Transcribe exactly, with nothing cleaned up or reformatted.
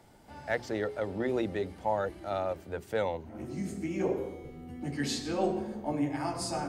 Actually, a really big part of the film. If you feel like you're still on the outside